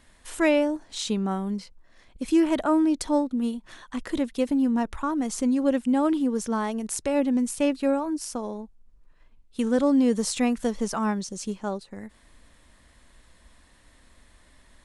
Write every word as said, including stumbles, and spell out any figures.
"Frale," she moaned, "if you had only told me, I could have given you my promise, and you would have known he was lying and spared him and saved your own soul." He little knew the strength of his arms as he held her.